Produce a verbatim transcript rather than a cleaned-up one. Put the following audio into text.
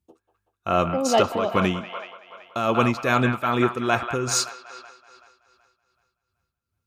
Um, oh, stuff like, like when he uh, when he's down in the Valley of the Lepers.